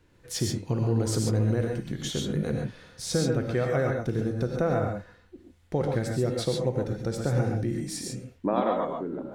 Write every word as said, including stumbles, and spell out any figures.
etsi on mulle semmoinen merkityksellinen. Sen takia ajattelin, että tämä podcast-jakso lopetettaisiin tähän biisiin. Mä arvaan kyllä.